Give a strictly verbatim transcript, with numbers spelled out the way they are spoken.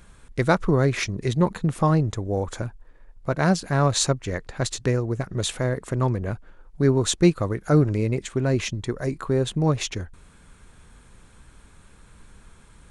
Evaporation is not confined to water, but as our subject has to deal with atmospheric phenomena, we will speak of it only in its relation to aqueous moisture.